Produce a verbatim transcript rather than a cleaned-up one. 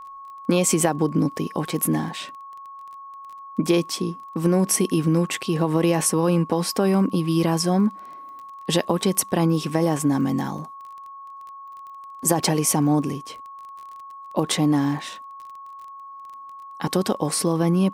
Nie si zabudnutý, Otec náš. Deti, vnúci i vnúčky hovoria svojim postojom i výrazom, že Otec pre nich veľa znamenal. Začali sa modliť. Oče náš. A toto oslovenie